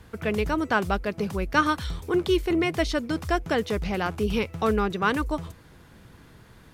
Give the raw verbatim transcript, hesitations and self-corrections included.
करने का मुतालबा करते हुए कहा, उनकी फिल्में तशद्दुद का कल्चर फैलाती हैं और नौजवानों को